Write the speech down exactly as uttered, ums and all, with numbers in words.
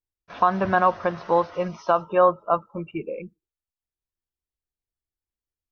fundamental principles in subfields of computing.